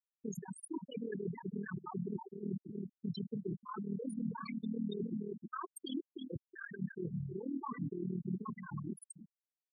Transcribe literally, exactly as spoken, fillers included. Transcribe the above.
essa superioridade naval do marido que dificultava o desigualdade do meio, assim que deixaram que os bombardeiros de locais